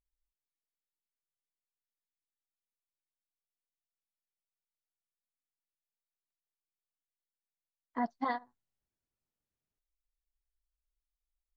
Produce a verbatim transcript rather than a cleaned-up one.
আচ্ছা।